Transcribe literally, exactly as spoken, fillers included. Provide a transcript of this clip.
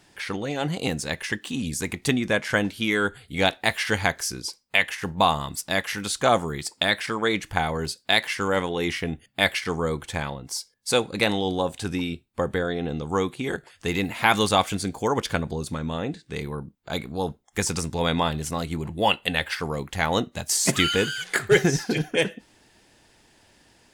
Extra lay on hands, extra keys. They continue that trend here. You got extra hexes, extra bombs, extra discoveries, extra rage powers, extra revelation, extra rogue talents. So again, a little love to the barbarian and the rogue here. They didn't have those options in core, which kind of blows my mind. They were, I, well, I guess it doesn't blow my mind. It's not like you would want an extra rogue talent. That's stupid. Christian.